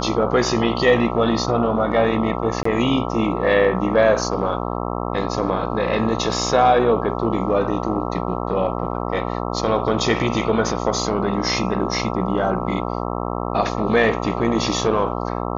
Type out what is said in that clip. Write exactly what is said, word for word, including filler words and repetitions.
musica. Poi se mi chiedi quali sono magari i miei preferiti è diverso, ma eh, insomma è necessario che tu li guardi tutti purtroppo, perché sono concepiti come se fossero degli usci- delle uscite di albi a fumetti, quindi ci sono